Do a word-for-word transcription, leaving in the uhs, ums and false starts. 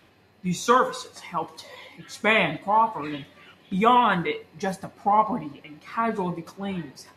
These services helped expand Crawford and beyond just the property and casualty claims